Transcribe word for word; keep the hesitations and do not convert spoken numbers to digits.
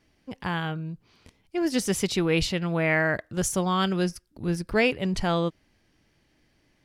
Um, it was just a situation where the salon was, was great until